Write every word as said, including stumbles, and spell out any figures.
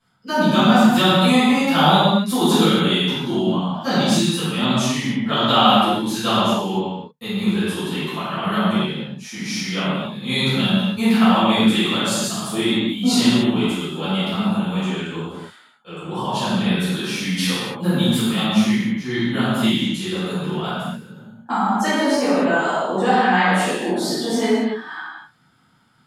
那你刚开始这样，因为因为台湾做这个人的也不多嘛，那你是怎么样去让大家都知道说，哎、欸，你有在做这一块，然后让别人去需要你的？因为可能因为台湾没有这一块市场，所以以先入为主的观念，他们可能会觉得说，呃，我好像没有这个需求。那你怎么样去去让自己接到更多案子的呢？啊，这就是有一个我觉得还蛮有趣的故事，就是